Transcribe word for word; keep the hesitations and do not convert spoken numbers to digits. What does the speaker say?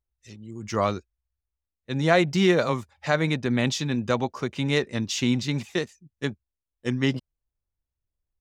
and you would draw the, and the idea of having a dimension and double clicking it and changing it and, and making